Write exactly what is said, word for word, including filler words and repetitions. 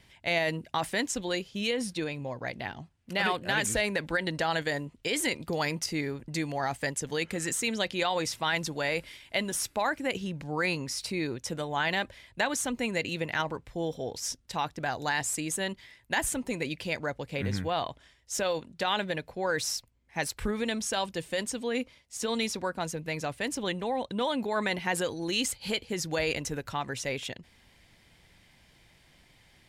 And offensively, he is doing more right now. Now, think, not saying that Brendan Donovan isn't going to do more offensively, because it seems like he always finds a way. And the spark that he brings, too, to the lineup, that was something that even Albert Pujols talked about last season. That's something that you can't replicate mm-hmm. as well. So Donovan, of course, has proven himself defensively, still needs to work on some things offensively. Nor- Nolan Gorman has at least hit his way into the conversation.